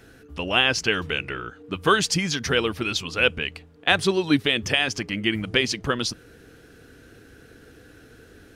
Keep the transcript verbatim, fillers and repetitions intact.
The Last Airbender. The first teaser trailer for this was epic. Absolutely fantastic in getting the basic premise